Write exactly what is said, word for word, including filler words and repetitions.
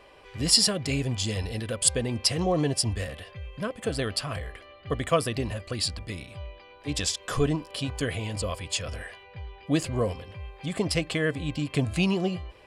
This is how Dave and Jen ended up spending ten more minutes in bed, not because they were tired, or because they didn't have places to be. They just couldn't keep their hands off each other. With Roman, you can take care of E D conveniently